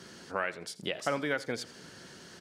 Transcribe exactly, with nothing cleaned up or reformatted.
Horizons. Yes. I don't think that's going to